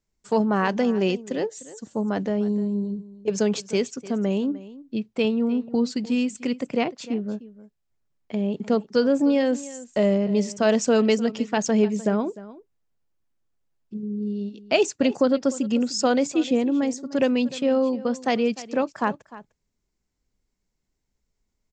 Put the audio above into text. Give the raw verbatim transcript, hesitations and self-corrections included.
formada em letras, sou formada em revisão de texto também, e tenho um curso de escrita criativa. É, então, todas as minhas, é, minhas histórias sou eu mesma que faço a revisão. E é isso, por enquanto eu tô seguindo só nesse gênero, mas futuramente eu gostaria de trocar.